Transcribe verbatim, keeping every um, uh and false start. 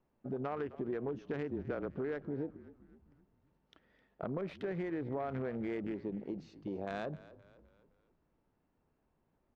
the knowledge to be a mujtahid? Is that a prerequisite? A mujtahid is one who engages in ijtihad,